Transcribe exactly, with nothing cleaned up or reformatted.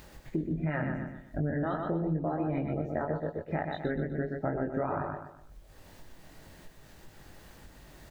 feet and hands, and we are not holding the body angle established at the catch during the first part of the drive.